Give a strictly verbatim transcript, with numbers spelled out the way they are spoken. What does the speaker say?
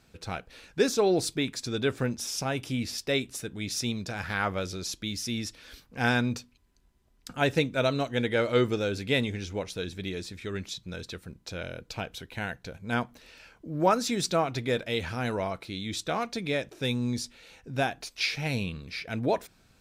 type. This all speaks to the different psyche states that we seem to have as a species, and I think that I'm not going to go over those again. You can just watch those videos if you're interested in those different uh, types of character. Now, once you start to get a hierarchy, you start to get things that change. And what